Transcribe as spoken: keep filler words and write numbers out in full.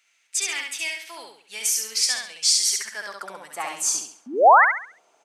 既然天父、耶稣、圣灵时时刻刻都跟我们在一起，